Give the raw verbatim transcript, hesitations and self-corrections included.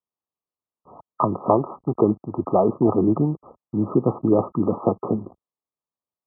Ansonsten gelten die gleichen Regeln wie für das Mehrspieler-Setting.